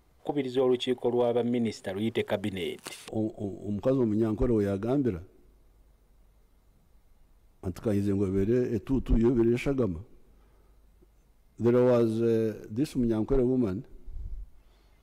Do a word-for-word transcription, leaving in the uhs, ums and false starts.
kubiriza olukiiko lw'aba minisita luyite cabinet. Omukazi omunyankore we yagambira antikahize ngo bere etutu yobere shagama. There was uh, this Munyankore woman